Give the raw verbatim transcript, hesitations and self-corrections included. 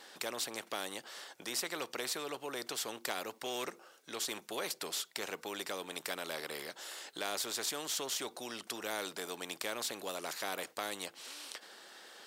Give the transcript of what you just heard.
en España, dice que los precios de los boletos son caros por los impuestos que República Dominicana le agrega. La Asociación Sociocultural de Dominicanos en Guadalajara, España,